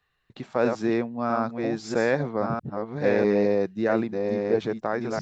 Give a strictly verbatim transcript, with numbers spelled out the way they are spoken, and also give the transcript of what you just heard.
que fazer uma conserva é, de alimentos vegetais